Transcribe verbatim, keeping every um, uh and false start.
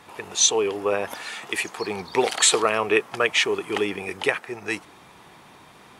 in the soil there. If you're putting blocks around it, make sure that you're leaving a gap in the